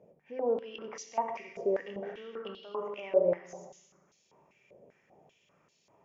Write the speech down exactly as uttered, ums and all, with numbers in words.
He will be expected to improve in both areas.